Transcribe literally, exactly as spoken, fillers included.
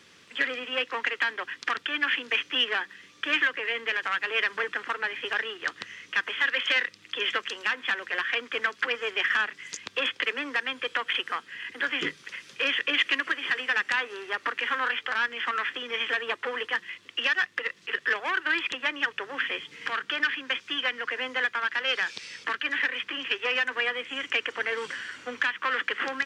Yo le diría, y concretando, ¿por qué no se investiga qué es lo que vende la tabacalera envuelta en forma de cigarrillo? Que a pesar de ser, que es lo que engancha, lo que la gente no puede dejar, es tremendamente tóxico. Entonces, es, es que no puede salir a la calle ya, porque son los restaurantes, son los cines, es la vía pública. Y ahora, pero lo gordo es que ya ni autobuses. ¿Por qué no se investiga en lo que vende la tabacalera? ¿Por qué no se restringe? Yo ya no voy a decir que hay que poner un, un casco a los que fumen.